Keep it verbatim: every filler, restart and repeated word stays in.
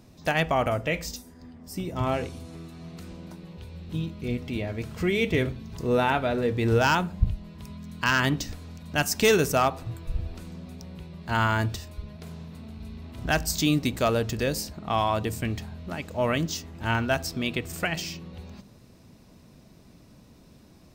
type out our text. C R E A T I V, creative lab, L A B lab, and let's scale this up and let's change the color to this uh, different, like orange, and let's make it fresh.